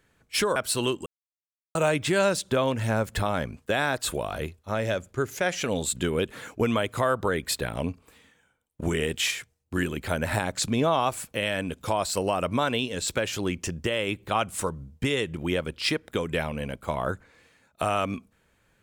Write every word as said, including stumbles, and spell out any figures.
Sure, absolutely. But I just don't have time. That's why I have professionals do it when my car breaks down, which really kind of hacks me off and costs a lot of money, especially today. God forbid we have a chip go down in a car. Um,